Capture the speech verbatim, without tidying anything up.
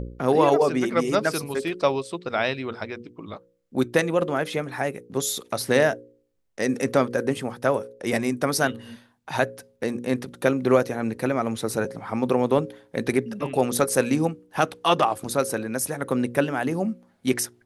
هو هي هو نفس بي- الفكره بيعيد بنفس نفس الفكره. الموسيقى والصوت العالي والحاجات دي كلها. والتاني برضه ما عرفش يعمل حاجه. بص اصل هي إن- انت ما بتقدمش محتوى. يعني انت مثلا مم. هات إن- انت بتتكلم دلوقتي، احنا بنتكلم على مسلسلات لمحمد رمضان، انت جبت اقوى مم. مسلسل ليهم، هات اضعف مسلسل للناس اللي احنا كنا بنتكلم عليهم يكسب.